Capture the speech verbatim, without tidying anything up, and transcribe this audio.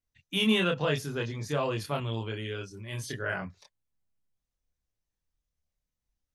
any of the places that you can see all these fun little videos and Instagram.